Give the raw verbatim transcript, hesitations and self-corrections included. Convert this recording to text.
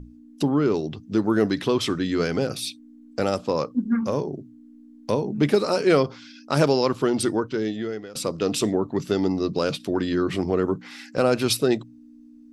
thrilled that we're going to be closer to U A M S. And I thought, mm-hmm. oh, oh, because I, you know, I have a lot of friends that worked at U A M S. I've done some work with them in the last forty years and whatever. And I just think,